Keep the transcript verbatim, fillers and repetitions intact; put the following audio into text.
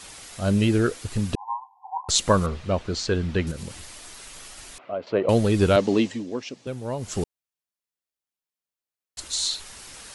I'm neither a condemner nor a spurner, Malchus said indignantly. I say only that I believe you worship them wrongfully.